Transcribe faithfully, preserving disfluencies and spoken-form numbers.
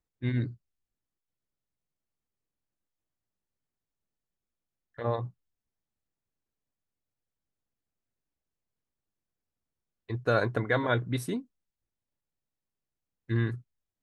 امم. اه. انت انت مجمع البي سي؟ امم.